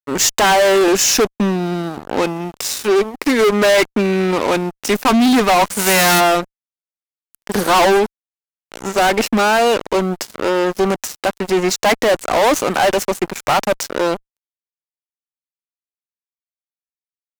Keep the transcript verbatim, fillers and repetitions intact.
Stall schippen und Kühe melken und die Familie war auch sehr rau, sage ich mal, und äh, somit dachte sie, sie steigt da jetzt aus und all das, was sie gespart hat, äh,